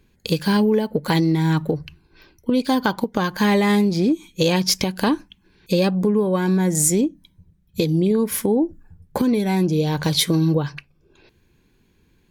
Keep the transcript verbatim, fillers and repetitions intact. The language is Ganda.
ekaawula ku kannaako. Kuliko akakopo aka langi eya kitaka, eya bbulu ow'amazzi, emmyufu ko ne langi eya kacungwa.